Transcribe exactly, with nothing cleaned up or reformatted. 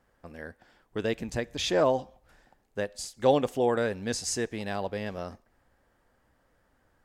on there where they can take the shell that's going to Florida and Mississippi and Alabama